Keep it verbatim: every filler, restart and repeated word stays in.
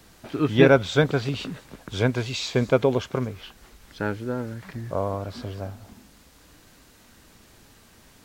E era duzentos e sessenta dólares por mês. Já ajudava aqui. Ora, se ajudava.